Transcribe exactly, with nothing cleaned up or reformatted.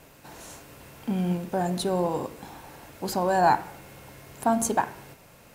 嗯，不然就无所谓了，放弃吧。